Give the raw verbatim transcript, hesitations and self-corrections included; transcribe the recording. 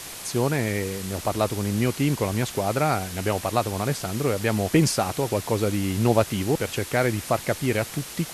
Ne ho parlato con il mio team, con la mia squadra, ne abbiamo parlato con Alessandro e abbiamo pensato a qualcosa di innovativo per cercare di far capire a tutti